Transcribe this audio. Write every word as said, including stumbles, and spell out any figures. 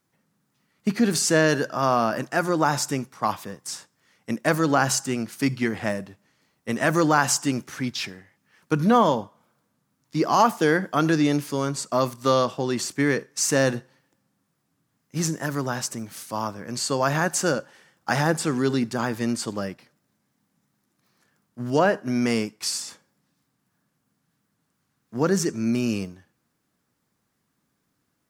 He could have said uh, an everlasting prophet, an everlasting figurehead, an everlasting preacher. But no, the author, under the influence of the Holy Spirit, said he's an everlasting Father. And so I had to, I had to really dive into like, what makes, what does it mean